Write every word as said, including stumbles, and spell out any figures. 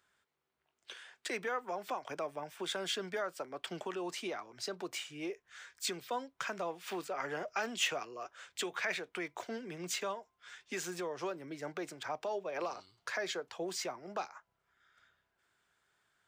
这边王放回到王富山身边，怎么痛哭流涕啊？我们先不提。警方看到父子二人安全了，就开始对空鸣枪，意思就是说你们已经被警察包围了，开始投降吧。